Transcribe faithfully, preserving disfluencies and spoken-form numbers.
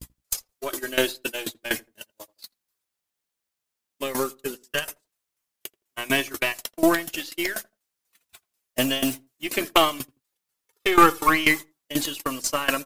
what your nose-to-nose measurement was. Come over to the steps. I measure back four inches here, and then you can come two or three inches from the side. I'm